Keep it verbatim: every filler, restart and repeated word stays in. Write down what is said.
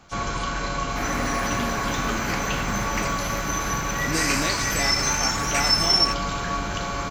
And then the next chapter talks about home.